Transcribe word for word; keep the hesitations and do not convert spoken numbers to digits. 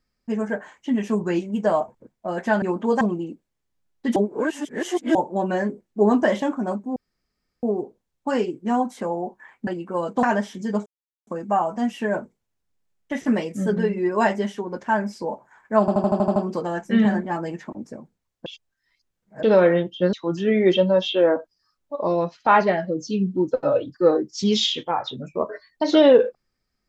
可以说是甚至是唯一的呃这样的有多大动力。我我们我们本身可能不不会要求一个多大的实际的回报，但是这是每一次对于外界事物的探索，嗯、让我们走到了今天的这样的一个成就。是的，人人求知欲真的是呃发展和进步的一个基石吧，只能说。但是